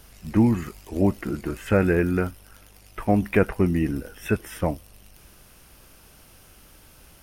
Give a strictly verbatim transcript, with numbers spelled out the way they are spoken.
douze route de Salelles, trente-quatre mille sept cents